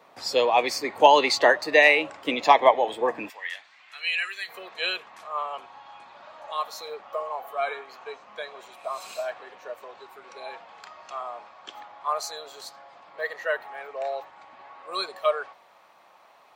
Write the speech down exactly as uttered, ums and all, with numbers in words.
So obviously quality start today. Can you talk about what was working for you? I mean, everything felt good. Um, obviously throwing on Friday, the big thing was just bouncing back, making sure I felt good for today. Um, honestly, it was just making sure I commanded all, really the cutter.